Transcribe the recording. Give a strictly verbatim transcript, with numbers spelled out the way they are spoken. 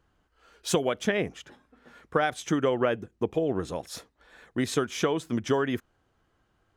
So what changed? Perhaps Trudeau read the poll results. Research shows the majority of